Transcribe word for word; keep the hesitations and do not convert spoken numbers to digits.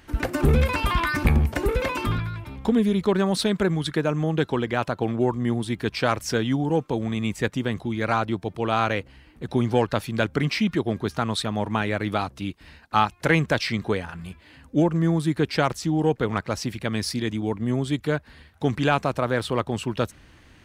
Come vi ricordiamo sempre, Musiche dal Mondo è collegata con World Music Charts Europe, un'iniziativa in cui Radio Popolare è coinvolta fin dal principio. Con quest'anno siamo ormai arrivati a trentacinque anni. World Music Charts Europe è una classifica mensile di world music compilata attraverso la consultazione